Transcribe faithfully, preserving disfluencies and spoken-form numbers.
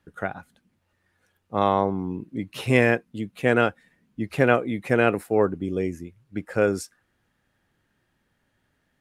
your craft. Um, you can't, you cannot, you cannot, you cannot afford to be lazy, because